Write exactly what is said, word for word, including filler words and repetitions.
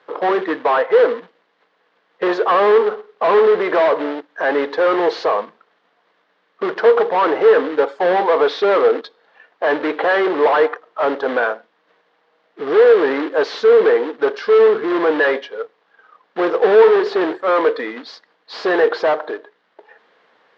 appointed by him, his own only begotten and eternal Son, who took upon him the form of a servant and became like unto man, really assuming the true human nature with all its infirmities, sin accepted,